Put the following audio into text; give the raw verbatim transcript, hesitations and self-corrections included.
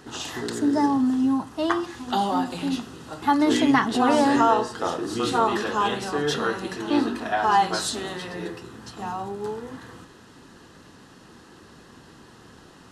现在我们用 A 还是 B？ 他们是哪国人？上卡流程还是跳舞？